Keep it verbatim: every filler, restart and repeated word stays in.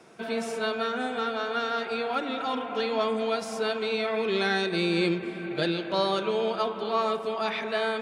في السماء والأرض وهو السميع العليم بل قالوا أضغاث أحلام